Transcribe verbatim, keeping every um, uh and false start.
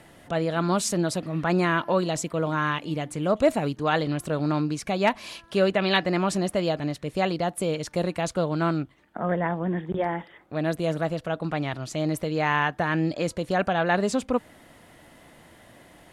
Digamos, nos acompaña hoy la psicóloga Iratxe López, habitual en nuestro Egunon Vizcaya, que hoy también la tenemos en este día tan especial. Iratxe, eskerrik asko, Egunon. Hola, buenos días. Buenos días, gracias por acompañarnos ¿eh? en este día tan especial para hablar de esos problemas